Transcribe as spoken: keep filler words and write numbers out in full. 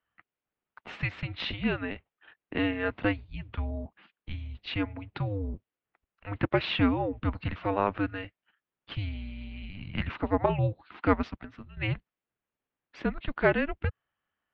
se sentia, né, é, atraído e tinha muito, muita paixão pelo que ele falava, né? Que ele ficava maluco, que ficava só pensando nele. Sendo que o cara era o